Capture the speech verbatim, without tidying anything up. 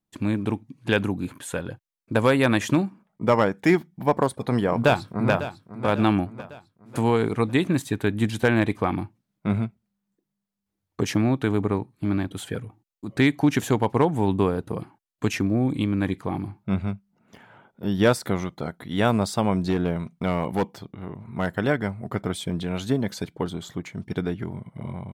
Мы друг для друга их писали. Давай я начну? Давай, ты вопрос, потом я вопрос. Да, угу. да, да, по да, одному. Да, да. Твой род деятельности – это диджитальная реклама. Угу. Почему ты выбрал именно эту сферу? Ты кучу всего попробовал до этого. Почему именно реклама? Угу. Я скажу так. Я на самом деле... Вот моя коллега, у которой сегодня день рождения, кстати, пользуясь случаем, передаю